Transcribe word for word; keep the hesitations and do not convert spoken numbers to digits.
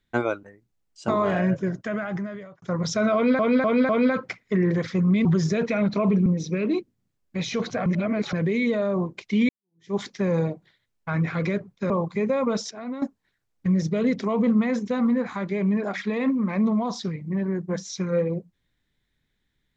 ولا ايه؟ عشان اه يعني ما. انت بتتابع اجنبي اكتر، بس انا اقول لك اقول لك اقول لك اقول لك الفيلمين بالذات يعني ترابل بالنسبه لي. مش شفت افلام اجنبيه وكتير، شفت آه، يعني حاجات وكده، بس انا بالنسبه لي ترابل ماس ده من الحاجات من الافلام، مع انه مصري من ال... بس